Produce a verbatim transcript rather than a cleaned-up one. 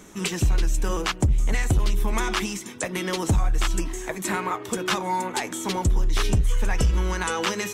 You just understood, and that's only for my peace. Back then it was hard to sleep. Every time I put a cover on, like someone put the sheet. Feel like even when I win this